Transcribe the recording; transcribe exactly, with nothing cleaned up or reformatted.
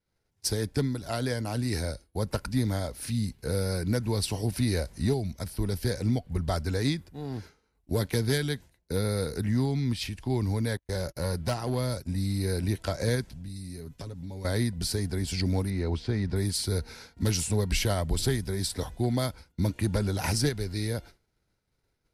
سيتم الإعلان عليها وتقديمها في ندوة صحفية يوم الثلاثاء المقبل بعد العيد. م. وكذلك اليوم مش تكون هناك دعوة للقاءات بطلب مواعيد بالسيد رئيس الجمهورية والسيد رئيس مجلس نواب الشعب والسيد رئيس الحكومة من قبل الأحزاب هذه